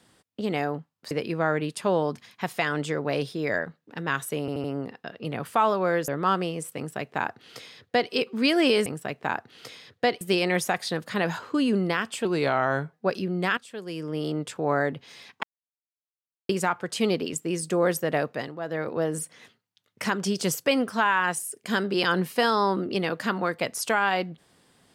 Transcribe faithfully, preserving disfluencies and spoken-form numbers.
you know, that you've already told have found your way here, amassing, uh, you know, followers or mommies, things like that. But it really is things like that. But the intersection of kind of who you naturally are, what you naturally lean toward, these opportunities, these doors that open, whether it was come teach a spin class, come be on film, you know, come work at Stride.